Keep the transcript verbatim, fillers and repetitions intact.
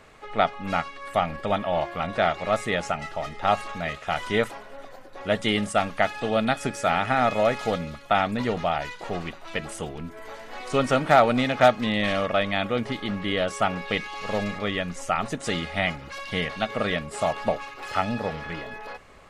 กลับหนักฝั่งตะวันออกหลังจากรัสเซียสั่งถอนทัพในคาร์คิฟและจีนสั่งกักตัวนักศึกษาห้าร้อยคนตามนโยบายโควิดเป็นศูนย์ส่วนเสริมข่าววันนี้นะครับมีรายงานเรื่องที่อินเดียสั่งปิดโรงเรียนสามสิบสี่แห่งเหตุนักเรียนสอบตกทั้งโรงเรียน